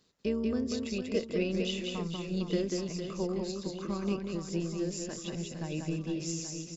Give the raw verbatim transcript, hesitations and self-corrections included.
Ailments treated range from fevers and colds to chronic diseases such as diabetes.